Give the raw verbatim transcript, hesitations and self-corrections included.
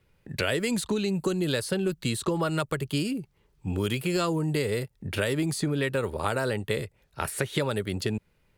Driving school ఇంకొన్ని లెసన్లు తీసుకోమన్నప్పటికీ, మురికిగా ఉండే డ్రైవింగ్ సిమ్యులేటర్ వాడాలంటే అసహ్యమనిపించింది.